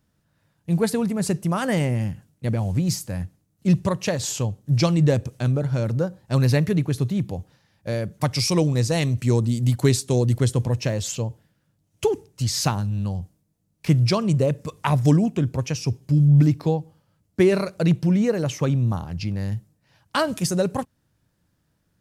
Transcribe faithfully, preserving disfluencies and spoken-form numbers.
In queste ultime settimane ne abbiamo viste. Il processo Johnny Depp-Amber Heard è un esempio di questo tipo. Eh, faccio solo un esempio di, di, questo, di questo processo. Tutti sanno che Johnny Depp ha voluto il processo pubblico per ripulire la sua immagine, anche se dal processo